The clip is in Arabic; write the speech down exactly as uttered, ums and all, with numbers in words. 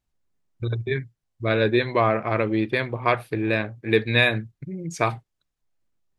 بلدين بلدين بعر... عربيتين بحرف اللام. لبنان. مم، صح.